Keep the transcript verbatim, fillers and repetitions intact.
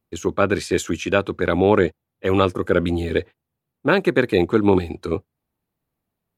che suo padre si è suicidato per amore, è un altro carabiniere, ma anche perché in quel momento